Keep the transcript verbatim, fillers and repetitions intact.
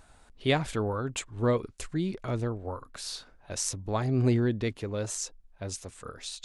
He afterwards wrote three other works, as sublimely ridiculous as the first.